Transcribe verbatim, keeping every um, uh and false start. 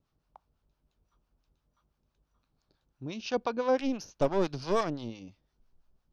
Мы еще поговорим с тобой, Джонни.